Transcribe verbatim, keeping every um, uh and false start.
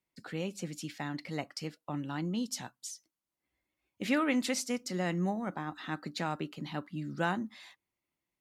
the Creativity Found Collective online meetups. If you're interested to learn more about how Kajabi can help you run